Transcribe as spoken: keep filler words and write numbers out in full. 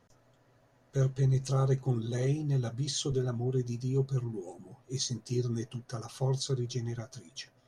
Per penetrare con lei nell'abisso dell'amore di Dio per l'uomo e sentirne tutta la forza rigeneratrice.